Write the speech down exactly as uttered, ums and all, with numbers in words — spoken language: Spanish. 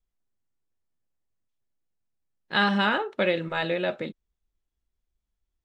Ajá, por el malo de la película.